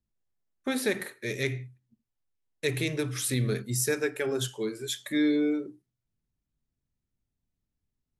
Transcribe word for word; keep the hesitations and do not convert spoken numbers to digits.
Pois é que, é, é que ainda por cima, isso é daquelas coisas que